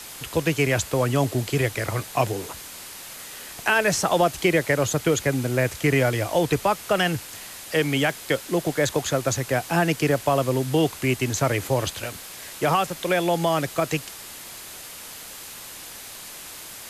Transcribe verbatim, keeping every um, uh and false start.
kotikirjastoon jonkun kirjakerhon avulla. Äänessä ovat kirjakerhossa työskennelleet kirjailija Outi Pakkanen, Emmi Jäkkö Lukukeskukselta sekä äänikirjapalvelu BookBeatin Sari Forström. Ja haastattelujen lomaan Kati